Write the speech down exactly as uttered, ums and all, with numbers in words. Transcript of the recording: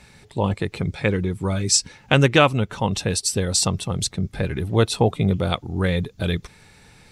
like a competitive race. And the governor contests there are sometimes competitive. We're talking about red at a